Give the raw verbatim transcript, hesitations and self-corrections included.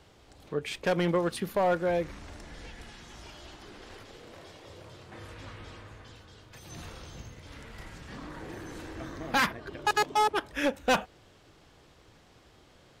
We're just coming, but we're too far, Greg. Oh,